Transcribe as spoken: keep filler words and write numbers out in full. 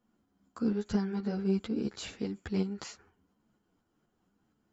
Could you tell me the way to Edgefield Plains?